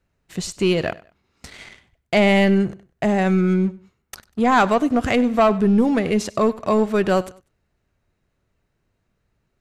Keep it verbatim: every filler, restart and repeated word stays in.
investeren. En um, ja, wat ik nog even wou benoemen is ook over dat